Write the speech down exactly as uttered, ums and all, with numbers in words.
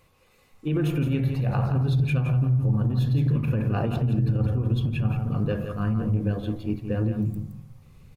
Ebel studierte Theaterwissenschaften, Romanistik und vergleichende Literaturwissenschaften an der Freien Universität Berlin.